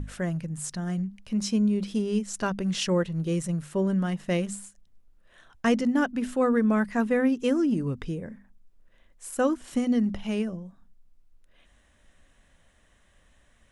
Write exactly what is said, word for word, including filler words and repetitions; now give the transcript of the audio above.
Frankenstein," continued he, stopping short and gazing full in my face, "I did not before remark how very ill you appear. So thin and pale."